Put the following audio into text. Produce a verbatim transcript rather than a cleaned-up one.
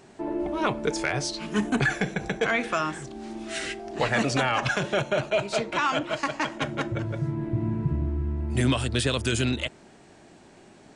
Wow, that's fast. Very fast. What happens now? You should come. Nu mag ik mezelf dus een